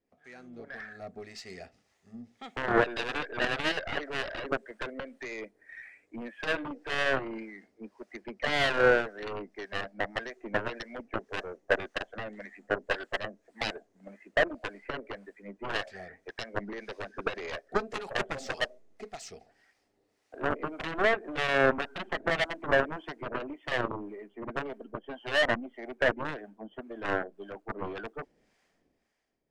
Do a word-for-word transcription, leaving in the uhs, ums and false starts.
Con la policía. ¿Mm? De verdad, algo, algo totalmente insólito y injustificado, de que nos, nos molesta y nos duele mucho por, por el personal municipal, por el personal municipal y policial que en definitiva claro. están cumpliendo con su tarea. Cuéntanos qué pasó. ¿Qué pasó? En realidad, lo, lo expresa claramente la denuncia que realiza el, el secretario de Protección Ciudadana, mi secretario, en función de lo, de lo ocurrido. Lo que